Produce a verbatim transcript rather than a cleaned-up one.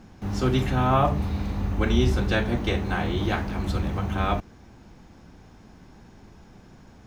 สวัสดีครับวันนี้สนใจแพ็กเกจไหนอยากทำส่วนไหนบ้างครับ